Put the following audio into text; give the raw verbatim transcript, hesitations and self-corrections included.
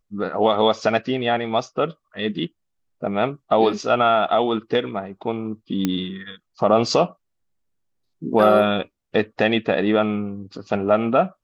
ب- هو هو السنتين يعني ماستر عادي. تمام. اول مم. سنه اول ترم هيكون في فرنسا، اه. والتاني تقريبا في فنلندا.